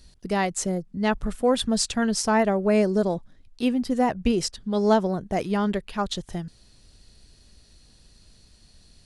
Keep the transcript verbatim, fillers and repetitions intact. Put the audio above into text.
The guide said, "Now perforce must turn aside our way a little, even to that beast malevolent that yonder coucheth him."